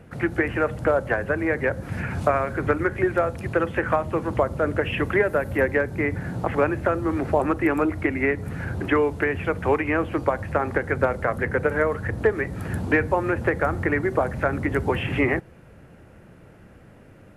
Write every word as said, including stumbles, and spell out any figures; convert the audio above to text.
पेशरफ्त का जायजा लिया गया। ज़ुल्म खलीलज़ाद की तरफ से खास तौर पर पाकिस्तान का शुक्रिया अदा किया गया कि अफगानिस्तान में मुफाहमती अमल के लिए जो पेशरफ्त हो रही है उसमें पाकिस्तान का किरदार काबिल कदर है और खित्ते में देर पा अमन इस्तेहकाम के लिए भी पाकिस्तान की जो कोशिशें हैं